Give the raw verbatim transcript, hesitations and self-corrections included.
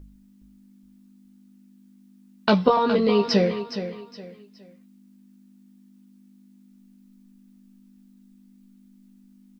Abominator.